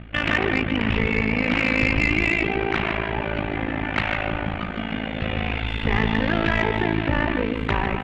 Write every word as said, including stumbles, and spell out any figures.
Satellites and parasites